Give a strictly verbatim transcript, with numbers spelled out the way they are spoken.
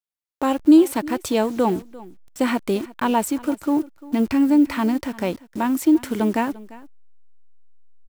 पार्कनि साखाथियाव दं, जाहाते आलासिफोरखौ नोंथांजों थानो थाखाय बांसिन थुलुंगा